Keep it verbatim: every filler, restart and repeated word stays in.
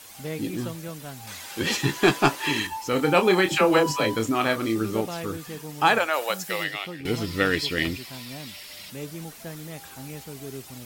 내기 성경 강해. So the W H O website does not have any results for. I don't know what's going on. This is very strange.